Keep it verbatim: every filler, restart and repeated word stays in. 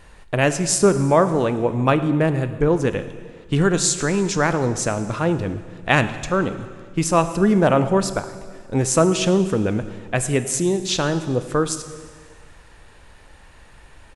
And as he stood marveling what mighty men had builded it, he heard a strange rattling sound behind him, and, turning, he saw three men on horseback, and the sun shone from them as he had seen it shine from the first